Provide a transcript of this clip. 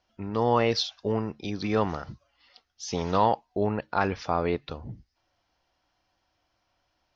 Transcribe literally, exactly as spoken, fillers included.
No es un idioma, sino un alfabeto.